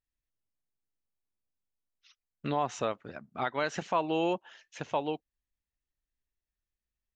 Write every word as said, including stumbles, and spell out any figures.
Nossa, agora você falou, você falou